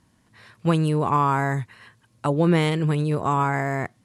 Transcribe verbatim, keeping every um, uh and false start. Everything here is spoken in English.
when you are a woman, when you are